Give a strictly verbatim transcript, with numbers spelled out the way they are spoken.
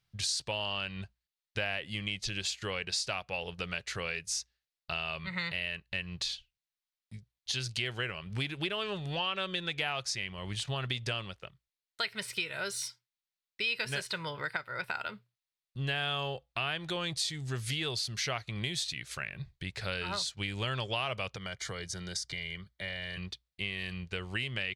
spawn that you need to destroy to stop all of the Metroids, um, mm-hmm. and and just get rid of them. We we don't even want them in the galaxy anymore. We just want to be done with them. Like mosquitoes, the ecosystem now, will recover without them. Now I'm going to reveal some shocking news to you, Fran, because oh. we learn a lot about the Metroids in this game, and in the remake,